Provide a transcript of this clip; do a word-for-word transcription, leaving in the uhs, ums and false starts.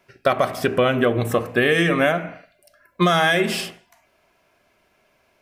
tá participando de algum sorteio, né? Mas